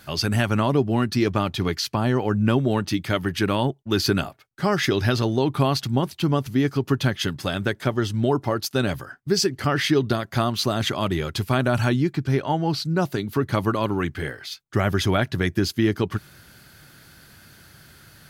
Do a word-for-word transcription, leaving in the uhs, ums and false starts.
and have an auto warranty about to expire or no warranty coverage at all? Listen up. CarShield has a low-cost month-to-month vehicle protection plan that covers more parts than ever. Visit carshield.com slash audio to find out how you could pay almost nothing for covered auto repairs. Drivers who activate this vehicle... Pro-